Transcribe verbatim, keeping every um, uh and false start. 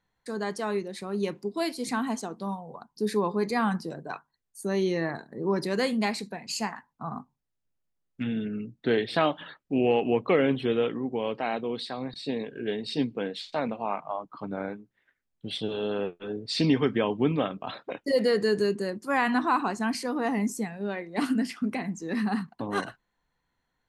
受到教育的时候，也不会去伤害小动物，就是我会这样觉得，所以我觉得应该是本善，嗯。嗯，对，像我我个人觉得，如果大家都相信人性本善的话啊，可能就是呃心里会比较温暖吧。对对对对对，不然的话好像社会很险恶一样那种感觉。嗯，